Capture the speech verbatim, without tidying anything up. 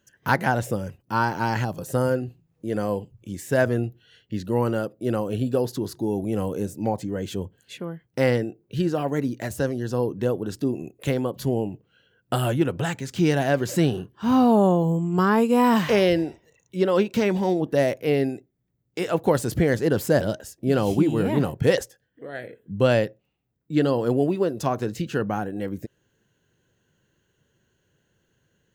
I got a son. I, I have a son. You know, he's seven. He's growing up, you know, and he goes to a school, you know, is multiracial. Sure. And he's already, at seven years old, dealt with a student, came up to him, uh, you're the blackest kid I ever seen. Oh, my God. And, you know, he came home with that. And, it, of course, as parents, it upset us. You know, we were, yeah. you know, pissed. Right. But, you know, and when we went and talked to the teacher about it and everything,